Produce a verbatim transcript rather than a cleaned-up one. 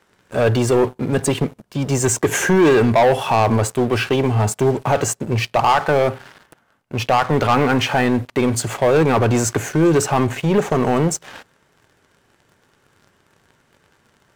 äh, die so mit sich, die dieses Gefühl im Bauch haben, was du beschrieben hast. Du hattest eine starke, einen starken Drang anscheinend, dem zu folgen, aber dieses Gefühl, das haben viele von uns.